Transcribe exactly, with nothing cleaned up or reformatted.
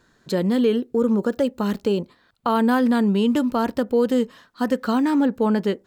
ஜன்னலில் ஒரு முகத்தைப் பார்த்தேன், ஆனால் நான் மீண்டும் பார்த்தபோது அது காணாமல் போனது.